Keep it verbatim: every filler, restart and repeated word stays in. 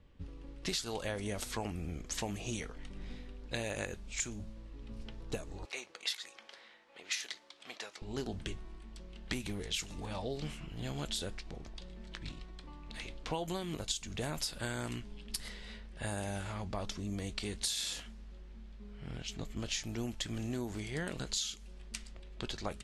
this little area from from here uh, to that little gate, basically. Maybe should make that a little bit bigger as well. You know what? That won't be a problem. Let's do that. Um, uh, how about we make it? Uh, there's not much room to maneuver here. Let's put it like